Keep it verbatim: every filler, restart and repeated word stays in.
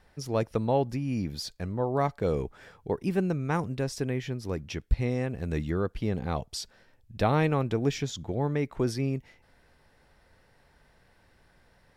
like the Maldives and Morocco, or even the mountain destinations like Japan and the European Alps. Dine on delicious gourmet cuisine